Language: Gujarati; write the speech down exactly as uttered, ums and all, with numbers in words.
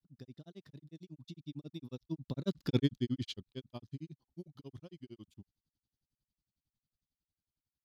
ગઈકાલે ખરીદેલી ઊંચી કિંમતની વસ્તુ પરત કરે તેવી શક્યતાથી હું ગભરાઈ ગયો છું.